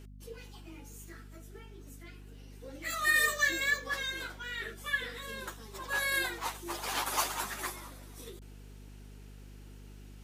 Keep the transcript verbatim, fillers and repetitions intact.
She might get them to stop. That's very distracting. Well, you're